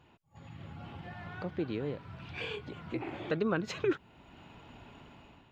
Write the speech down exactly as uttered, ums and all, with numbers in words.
Kok video ya? Tadi mana sih?